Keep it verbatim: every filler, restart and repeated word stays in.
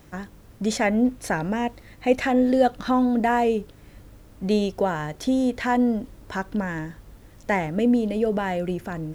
ดิฉันสามารถให้ท่านเลือกห้องได้ดีกว่าที่ท่านพักมาแต่ไม่มีนโยบายรีฟัน